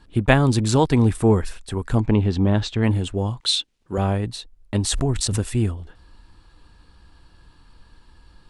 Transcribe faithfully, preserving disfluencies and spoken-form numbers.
He bounds exultingly forth to accompany his master in his walks, rides, and sports of the field.